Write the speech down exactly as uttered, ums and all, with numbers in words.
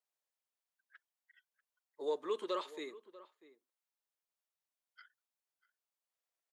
هو بلوتو ده راح فين؟